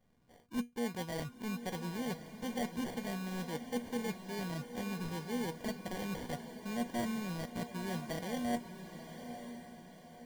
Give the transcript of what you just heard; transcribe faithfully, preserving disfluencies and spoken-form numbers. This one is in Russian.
исследовая интервью и записывание его по телефону в неживую пространство накануне отъезда Рена